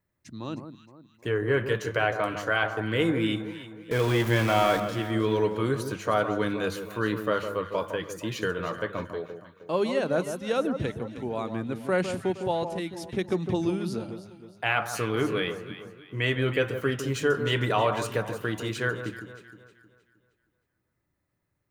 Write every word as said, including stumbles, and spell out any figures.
money. There you go. Get you back on track, and maybe it'll even uh, give you a little boost to try to win this free Fresh Football Takes T-shirt in our Pick'em pool. Oh yeah, that's the other Pick'em pool I'm in, the Fresh Football Takes Pick'em Palooza. Absolutely. Maybe you'll get the free T-shirt. Maybe I'll just get the free T-shirt.